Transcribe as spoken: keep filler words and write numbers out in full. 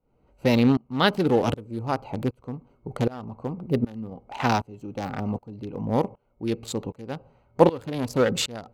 فيعني ما تقدروا الريفيوهات حقتكم وكلامكم قد ما انه حافز ودعم وكل دي الامور ويبسط وكذا برضو يخليني استوعب اشياء